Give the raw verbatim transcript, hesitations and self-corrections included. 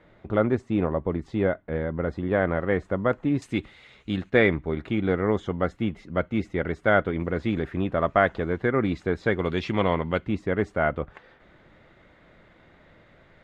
clandestino, la polizia eh, brasiliana arresta Battisti. Il Tempo, il killer Rosso Battisti arrestato in Brasile, finita la pacchia del terrorista. Il Secolo diciannove, Battisti arrestato